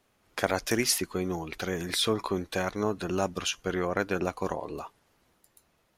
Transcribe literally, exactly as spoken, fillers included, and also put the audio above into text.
Caratteristico è inoltre il solco interno del labbro superiore della corolla.